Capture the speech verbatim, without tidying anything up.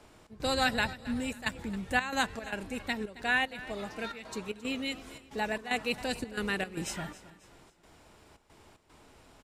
Todas las mesas pintadas por artistas locales, por los propios chiquilines. La verdad que esto es una maravilla.